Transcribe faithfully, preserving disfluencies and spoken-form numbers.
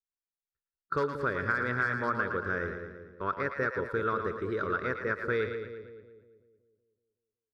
không phẩy hai mươi hai mol này của thầy có ester của phenol thì ký hiệu là ester Phe.